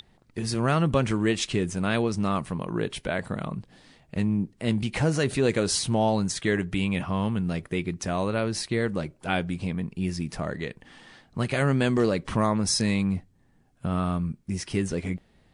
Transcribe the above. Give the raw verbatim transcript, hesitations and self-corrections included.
it was around a bunch of rich kids, and I was not from a rich background. And and because I feel like I was small and scared of being at home, and like they could tell that I was scared, like I became an easy target. Like I remember like promising um, these kids like a